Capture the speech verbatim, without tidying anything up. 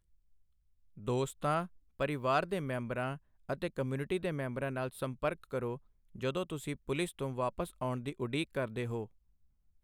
ਦੋਸਤਾਂ, ਪਰਿਵਾਰ ਦੇ ਮੈਂਬਰਾਂ ਅਤੇ ਕਮਿਊਨਿਟੀ ਦੇ ਮੈਂਬਰਾਂ ਨਾਲ ਸੰਪਰਕ ਕਰੋ ਜਦੋਂ ਤੁਸੀਂ ਪੁਲਿਸ ਤੋਂ ਵਾਪਸ ਆਉਣ ਦੀ ਉਡੀਕ ਕਰਦੇ ਹੋ।